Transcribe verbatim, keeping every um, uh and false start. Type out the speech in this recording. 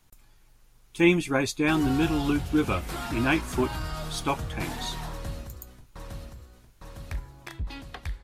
Teams race down the Middle Loop River in eight-foot stock tanks.